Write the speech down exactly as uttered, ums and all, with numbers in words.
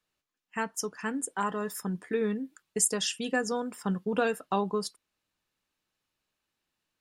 Herzog Hans Adolf von Plön ist der Schwiegersohn von Rudolf August.